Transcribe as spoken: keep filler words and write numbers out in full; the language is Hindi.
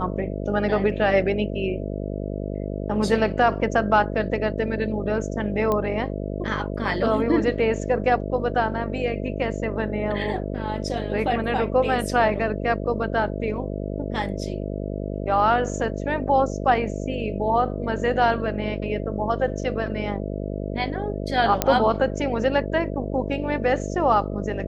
वहाँ पे, तो मैंने कभी अरे ट्राई भी नहीं किए। अब मुझे अच्छा, लगता है आपके साथ बात करते करते मेरे नूडल्स ठंडे हो रहे हैं, आप खा तो लो। अभी मुझे टेस्ट करके आपको बताना भी है कि कैसे बने हैं वो। हाँ तो चलो, एक मिनट फटफट रुको, मैं टेस्ट ट्राई करो। करके आपको बताती हूँ। हाँ जी। यार सच में बहुत स्पाइसी, बहुत मजेदार बने हैं ये तो, बहुत अच्छे बने हैं। है ना। चलो आप तो अब बहुत अच्छी, मुझे लगता है कुकिंग में बेस्ट हो आप, मुझे लगता है।